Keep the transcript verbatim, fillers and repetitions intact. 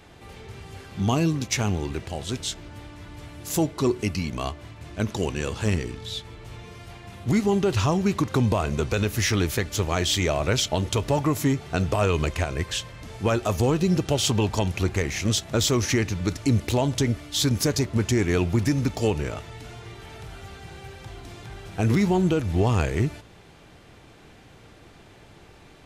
mild channel deposits, focal edema and corneal hairs. We wondered how we could combine the beneficial effects of I C R S on topography and biomechanics while avoiding the possible complications associated with implanting synthetic material within the cornea. And we wondered why